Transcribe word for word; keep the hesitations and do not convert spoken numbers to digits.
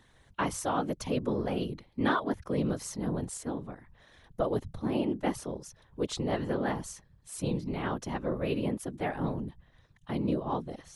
I saw the table laid, not with gleam of snow and silver, but with plain vessels, which nevertheless seemed now to have a radiance of their own. I knew all this.